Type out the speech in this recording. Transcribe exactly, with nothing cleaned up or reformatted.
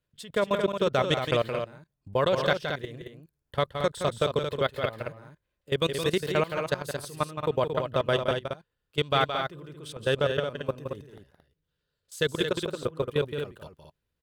ଚିକାମଯୁକ୍ତ ଦାମୀ ଖେଳଣା, ବଡ଼ ଷ୍ଟାର୍ଟିଂ ରିଂ, ଠକ୍ ଠକ୍ ଶବ୍ଦ କରୁଥିବା ଖେଳଣା ଏବଂ ସେହି ଖେଳଣା ଯାହା ଶିଶୁମାନଙ୍କୁ ବଟନ୍ ଦବାଇବା କିମ୍ବା ଆକୃତିଗୁଡ଼ିକୁ ସଜାଇବା ପାଇଁ ଅନୁମତି ଦେଇଥାଏ, ସେଗୁଡ଼ିକ ସବୁ ଲୋକପ୍ରିୟ ବିକଳ୍ପ।